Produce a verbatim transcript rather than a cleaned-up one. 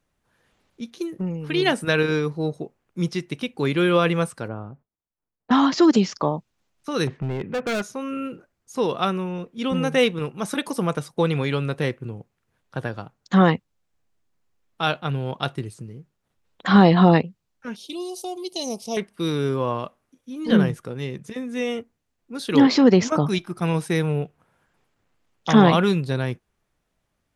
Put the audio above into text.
いき、うんうん。フリーランスになる方法、道って結構いろいろありますから、ああ、そうですか。そうですね。だから、そん、そう、あの、いろんなタうん。イプの、まあ、それこそまたそこにもいろんなタイプの方が、はい。あ、あの、あってですね。はい、はい。あヒロさんみたいなタイプはいいんじゃないでうん。すかね。全然、むしあ、ろそうですか。うまくいく可能性も、あの、あはい。るんじゃない